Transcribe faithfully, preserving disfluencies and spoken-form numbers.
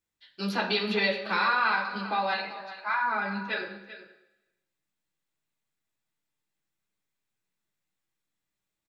Não sabia onde eu ia ficar, com qual hora que eu ia ficar, então.